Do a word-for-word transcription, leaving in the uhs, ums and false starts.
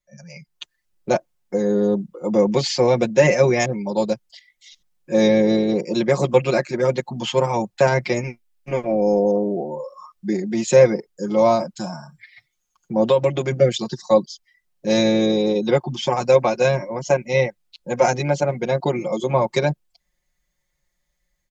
يعني لا. آه، ب- بص هو بتضايق قوي يعني من الموضوع ده. آه، اللي بياخد برضو الاكل بيقعد ياكل بسرعه وبتاع كانه بي- بيسابق، اللي هو أنت- الموضوع برضو بيبقى مش لطيف خالص. آه، اللي بياكل بسرعه ده وبعدها مثلا ايه، نبقى قاعدين مثلا بناكل عزومه او كده،